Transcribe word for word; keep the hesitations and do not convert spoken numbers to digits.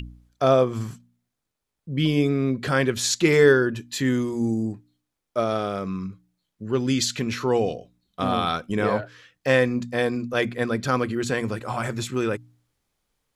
of being kind of scared to um, release control, uh, you know, yeah. and, and like, and like Tom, like you were saying, like, oh, I have this really like